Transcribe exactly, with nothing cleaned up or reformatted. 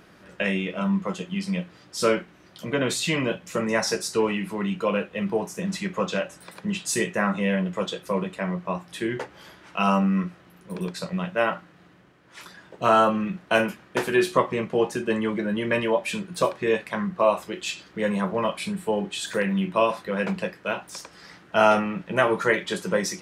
a um, project using it. So I'm going to assume that from the asset store you've already got it imported into your project, and you should see it down here in the project folder, camera path two. Um, it will look something like that. Um, and if it is properly imported, then you'll get a new menu option at the top here, camera path, which we only have one option for, which is create a new path. Go ahead and click that. Um, and that will create just a basic